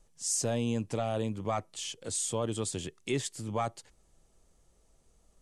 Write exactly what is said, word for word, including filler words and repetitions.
sem entrar em debates acessórios, ou seja, este debate